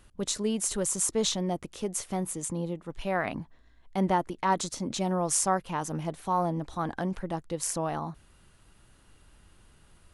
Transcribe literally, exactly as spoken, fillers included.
which leads to a suspicion that the kids' fences needed repairing, and that the Adjutant General's sarcasm had fallen upon unproductive soil.